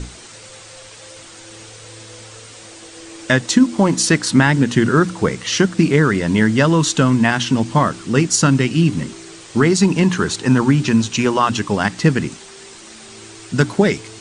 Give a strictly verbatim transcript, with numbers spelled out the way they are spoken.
A two point six magnitude earthquake shook the area near Yellowstone National Park late Sunday evening, raising interest in the region's geological activity. The quake,